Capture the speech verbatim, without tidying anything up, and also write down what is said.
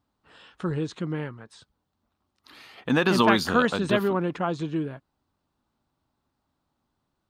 for his commandments. And that is In always fact, curses a, a different... everyone who tries to do that.